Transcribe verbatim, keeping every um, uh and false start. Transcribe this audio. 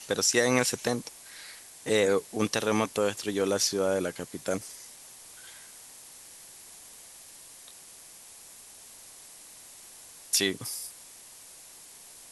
pero sí en el setenta, eh, un terremoto destruyó la ciudad de la capital. Sí.